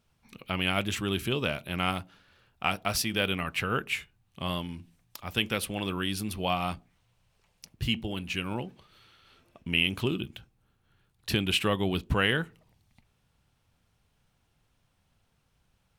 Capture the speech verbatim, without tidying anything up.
I mean, I just really feel that. And I, I, I see that in our church. Um, I think that's one of the reasons why people in general, me included, tend to struggle with prayer.